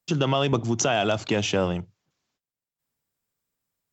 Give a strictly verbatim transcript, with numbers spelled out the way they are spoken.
של דמרי בקבוצה היה להפקיע שערים.